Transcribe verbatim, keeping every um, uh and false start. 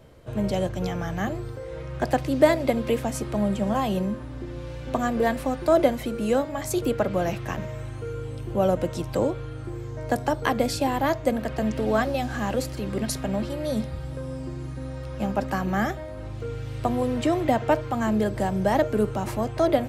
menjaga kenyamanan, ketertiban dan privasi pengunjung lain, pengambilan foto dan video masih diperbolehkan. Walau begitu, tetap ada syarat dan ketentuan yang harus Tribuners penuhi nih. Yang pertama, pengunjung dapat mengambil gambar berupa foto dan